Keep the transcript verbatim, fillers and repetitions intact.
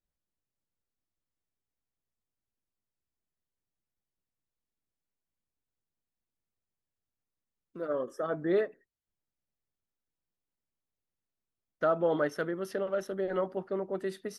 Não, saber. Tá bom, mas saber você não vai saber não, porque eu não contei específico.